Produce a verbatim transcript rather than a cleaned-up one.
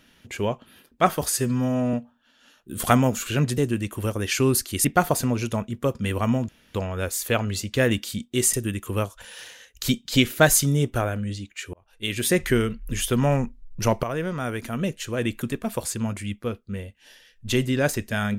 tu vois. Pas forcément... Vraiment, j'aime l'idée de découvrir des choses qui... C'est pas forcément juste dans le hip-hop, mais vraiment dans la sphère musicale et qui essaie de découvrir... Qui, qui est fasciné par la musique, tu vois. Et je sais que, justement, j'en parlais même avec un mec, tu vois, il écoutait pas forcément du hip-hop, mais J Dilla, c'était un